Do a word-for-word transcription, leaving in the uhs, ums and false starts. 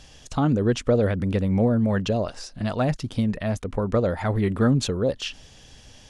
With time, the rich brother had been getting more and more jealous, and at last he came to ask the poor brother how he had grown so rich.